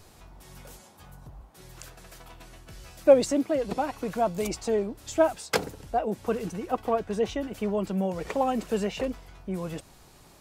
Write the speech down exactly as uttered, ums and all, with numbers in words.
Very simply, at the back we grab these two straps. That will put it into the upright position. If you want a more reclined position, you will just